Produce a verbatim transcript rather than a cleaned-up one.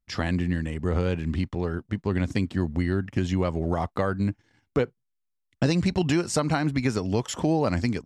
trend in your neighborhood, and people are people are going to think you're weird because you have a rock garden. But I think people do it sometimes because it looks cool, and I think it